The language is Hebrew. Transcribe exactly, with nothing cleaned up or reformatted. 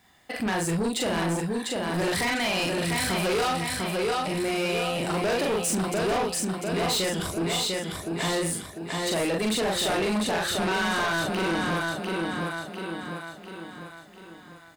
מהזהות שלנו, ולכן חוויות, חוויות הן הרבה יותר עוצמתיות מאשר רכוש. אז שהילדים שלך שואלים אותך מה, כאילו,